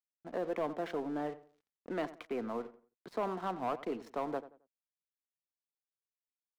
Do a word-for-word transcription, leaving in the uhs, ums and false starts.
över de personer, mest kvinnor, som han har tillstånd att